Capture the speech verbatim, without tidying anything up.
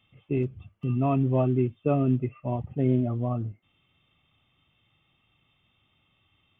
Set the non-volley zone before playing a volley.